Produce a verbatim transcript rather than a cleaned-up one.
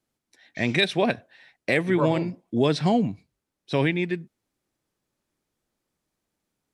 And guess what? Everyone was home. So he needed